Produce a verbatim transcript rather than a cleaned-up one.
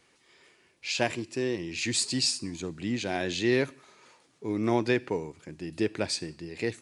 Charité et justice nous obligent à agir au nom des pauvres, des déplacés, des réfugiés.